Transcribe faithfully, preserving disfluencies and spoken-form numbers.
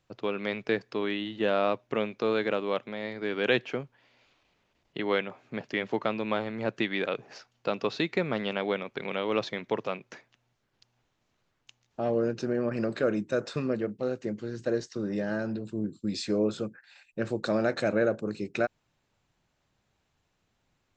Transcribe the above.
Actualmente estoy ya pronto de graduarme de Derecho y bueno, me estoy enfocando más en mis actividades. Tanto así que mañana, bueno, tengo una evaluación importante. Ah, bueno, entonces me imagino que ahorita tu mayor pasatiempo es estar estudiando, ju- juicioso, enfocado en la carrera, porque claro,